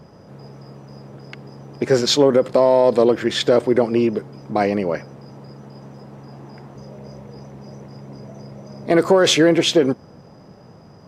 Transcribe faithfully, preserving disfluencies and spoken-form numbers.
because it's loaded up with all the luxury stuff we don't need but buy anyway. And of course, you're interested in